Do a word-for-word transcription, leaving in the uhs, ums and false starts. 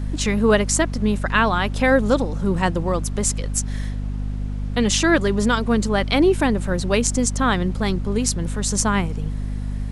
The teacher who had accepted me for ally cared little who had the world's biscuits, and assuredly was not going to let any friend of hers waste his time in playing policeman for society.